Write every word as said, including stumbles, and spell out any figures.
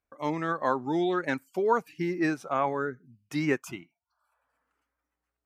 our owner, our ruler, and fourth, he is our deity.